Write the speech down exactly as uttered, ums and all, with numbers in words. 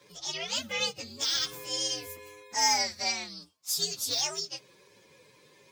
And remember the masses of, um, Chew Jelly?